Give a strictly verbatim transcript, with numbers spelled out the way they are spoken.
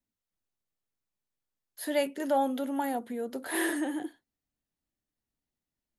Sürekli dondurma yapıyorduk.